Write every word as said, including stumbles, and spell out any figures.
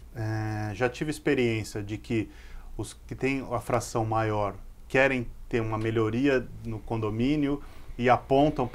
É, já tive experiência de que os que têm a fração maior querem ter uma melhoria no condomínio e apontam